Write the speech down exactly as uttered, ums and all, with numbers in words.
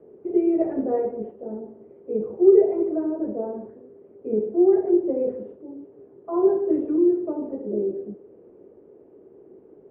Leren en bij te staan, in goede en kwade dagen, in voor- en tegenspoed, alle seizoenen van het leven.